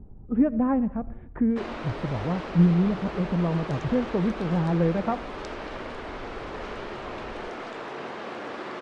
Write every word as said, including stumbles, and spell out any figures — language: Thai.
เลือกได้นะครับคืออยากจะบอกว่ามีนี้นะครับเราจำลองมาจากประเทศสวิตเซอร์แลนด์เลยนะครับ